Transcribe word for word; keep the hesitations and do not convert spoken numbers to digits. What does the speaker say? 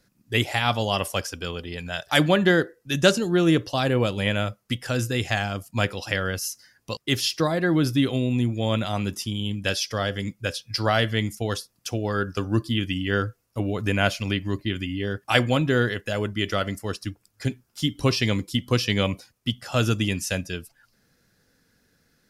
they have a lot of flexibility in that. I wonder, it doesn't really apply to Atlanta because they have Michael Harris. But if Strider was the only one on the team that's driving, that's driving force toward the Rookie of the Year award, the National League Rookie of the Year, I wonder if that would be a driving force to keep pushing him, keep pushing him because of the incentive.